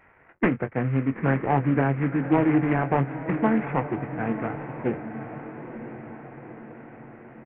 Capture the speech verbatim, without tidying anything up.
Pénteken nyílik meg a Világidő galériában, és május hatodikáig látható.